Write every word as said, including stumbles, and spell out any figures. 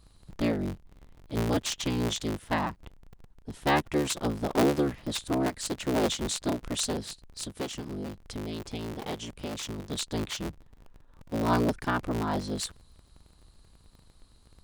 theory, and much changed in fact. The factors of the older historic situation still persist sufficiently to maintain the educational distinction, along with compromises